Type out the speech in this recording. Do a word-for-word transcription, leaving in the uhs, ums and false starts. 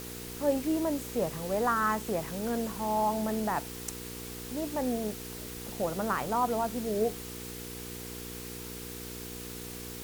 เฮ้ยพี่มันเสียทั้งเวลาเสียทั้งเงินทองมันแบบนี่มันโหมันหลายรอบแล้วว่าพี่บุ๊ก